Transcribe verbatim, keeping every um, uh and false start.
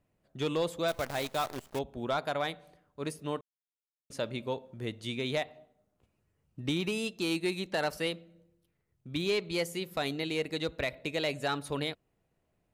जो लॉस हुआ है पढ़ाई का उसको पूरा करवाएं और इस नोट सभी को भेजी गई है। डीडी केयू की तरफ से बीए बीएससी फाइनल ईयर के जो प्रैक्टिकल एग्जाम्स होने